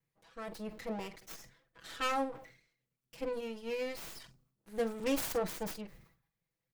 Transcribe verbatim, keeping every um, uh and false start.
how do you connect? How can you use the resources you've